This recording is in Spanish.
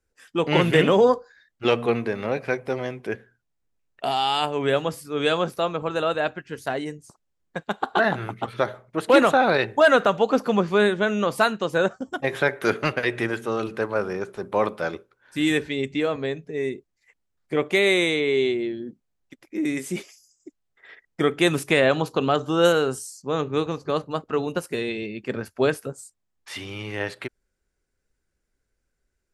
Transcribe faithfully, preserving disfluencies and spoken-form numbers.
Lo Ujú. condenó. Lo condenó exactamente. Ah, hubiéramos, hubiéramos estado mejor del lado de Aperture Science. Bueno, o sea, pues quién Bueno, sabe. bueno, tampoco es como si fueran fueran unos santos, ¿eh? Exacto, ahí tienes todo el tema de este portal. Sí, definitivamente. Creo que, que sí, creo que nos quedamos con más dudas. Bueno, creo que nos quedamos con más preguntas que, que respuestas. Sí, es que